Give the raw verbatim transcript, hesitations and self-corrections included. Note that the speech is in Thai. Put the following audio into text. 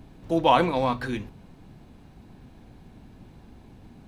กูบอกให้มึงเอามาคืน